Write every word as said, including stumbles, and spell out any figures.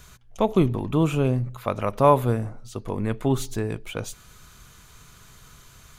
Pokój był duży, kwadratowy, zupełnie pusty, przez